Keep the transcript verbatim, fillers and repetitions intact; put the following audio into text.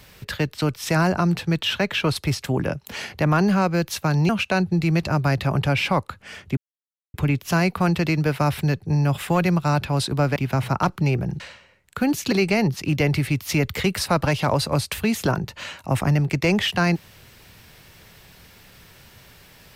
Tritt Sozialamt mit Schreckschusspistole. Der Mann habe zwar nicht, noch standen die Mitarbeiter unter Schock. Die Polizei konnte den Bewaffneten noch vor dem Rathaus über die Waffe abnehmen. Künstliche Intelligenz identifiziert Kriegsverbrecher aus Ostfriesland. Auf einem Gedenkstein